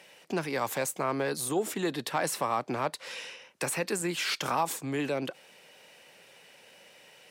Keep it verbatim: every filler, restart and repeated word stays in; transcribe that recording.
nach ihrer Festnahme so viele Details verraten hat, das hätte sich strafmildernd